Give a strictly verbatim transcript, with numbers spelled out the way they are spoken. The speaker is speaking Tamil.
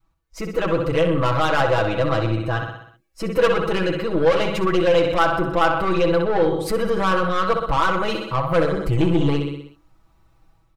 சித்திரபுத்திரன் மகாராஜாவிடம் அறிவித்தான். சித்திரபுத்திரனுக்கு ஓலைச்சுவடிகளை பார்த்து பார்த்தோ என்னவோ சிறிது காலமாக பார்வை அவ்வளவு தெளிவில்லை.